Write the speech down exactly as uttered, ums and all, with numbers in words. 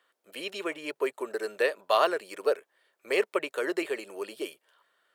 வீதி வழியே போய்க் கொண்டிருந்த பாலர் இருவர் மேற்படி கழுதைகளின் ஒலியை